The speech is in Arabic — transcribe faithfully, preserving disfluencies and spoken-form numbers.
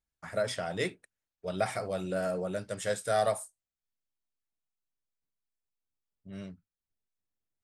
ما احرقش عليك، ولا ح- ولا ولا انت مش عايز تعرف؟ مم.